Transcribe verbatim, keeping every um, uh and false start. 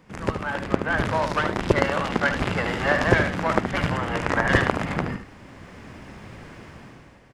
That's all Frank Kale and Frank Kitty. They're important people in this matter.